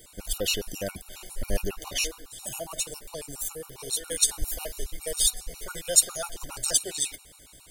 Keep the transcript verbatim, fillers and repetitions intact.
especially at the end. And they push. And how much of that played in the favor was based on the fact that you guys were pretty desperate, desperate